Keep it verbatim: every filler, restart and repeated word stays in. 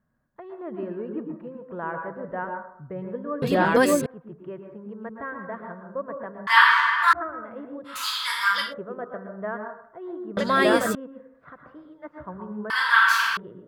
ꯑꯩꯅ ꯔꯦꯜꯋꯦꯒꯤ booking clerk ꯑꯗꯨꯗ ꯕꯦꯡꯒꯂꯣꯔꯗ ꯇꯤꯀꯦꯠꯁꯤꯡꯒꯤ ꯃꯇꯥꯡꯗ ꯍꯪꯕ ꯃꯇꯝꯗ ꯃꯍꯥꯛꯅ ꯑꯩꯕꯨ ꯊꯤꯅ ꯉꯥꯡꯂꯛꯈꯤꯕ ꯃꯇꯝꯗ ꯑꯩꯒꯤ ꯃꯥꯏ ꯑꯁꯤ ꯁꯥꯊꯤꯅ ꯁꯥꯎꯅꯤꯡꯕꯅ